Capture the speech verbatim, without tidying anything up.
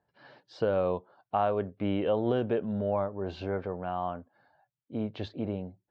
So I would be a little bit more reserved around eat, just eating